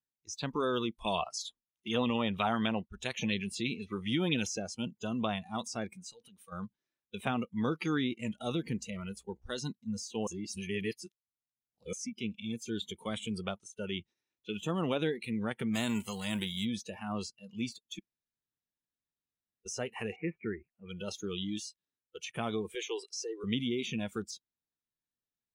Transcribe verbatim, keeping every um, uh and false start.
is temporarily paused. The Illinois Environmental Protection Agency is reviewing an assessment done by an outside consulting firm that found mercury and other contaminants were present in the soil. It's seeking answers to questions about the study to determine whether it can recommend the land be used to house at least two. The site had a history of industrial use, but Chicago officials say remediation efforts